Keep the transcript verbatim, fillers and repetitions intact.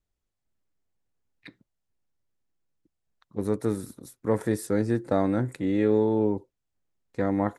as outras profissões e tal, né? Que o que a, ma-